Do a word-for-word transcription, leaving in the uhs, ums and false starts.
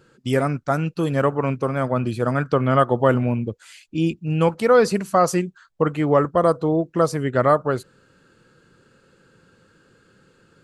dieran tanto dinero por un torneo cuando hicieron el torneo de la Copa del Mundo. Y no quiero decir fácil, porque igual para tú clasificar a, pues